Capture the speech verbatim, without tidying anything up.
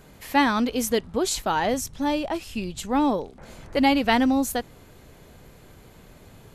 Found is that bushfires play a huge role. The native animals that